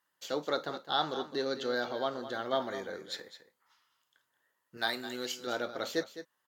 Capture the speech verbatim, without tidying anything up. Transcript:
સૌપ્રથમ આ મૃતદેહો જોયા હોવાનું જાણવા મળી રહ્યું છે. નાઇન ન્યૂઝ દ્વારા પ્રસિદ્ધ